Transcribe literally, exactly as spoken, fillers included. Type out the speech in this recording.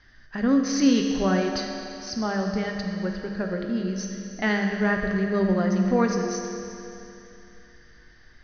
I don't see quite, smiled Danton with recovered ease and rapidly mobilizing forces.